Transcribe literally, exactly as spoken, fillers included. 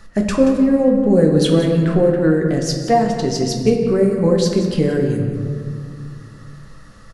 A twelve-year-old boy was running toward her as fast as his big gray horse could carry him.